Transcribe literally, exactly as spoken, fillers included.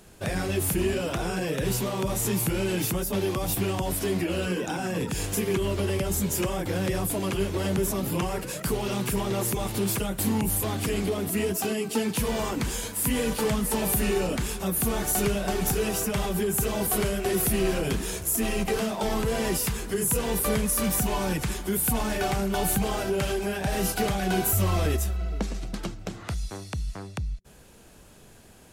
R E vier, ey, ich mach was ich will, schmeiß mal die Waschbär auf den Grill, ey, Ticket rüber den ganzen Tag, ey, ja, von Madrid mein bis an Prag, Cola, Korn, das macht uns stark, du fucking Gott, wir trinken Korn, viel Korn vor vier, hab Faxe im Trichter, wir saufen nicht viel, Ziege und ich, wir saufen zu zweit, wir feiern auf Malle ne echt geile Zeit.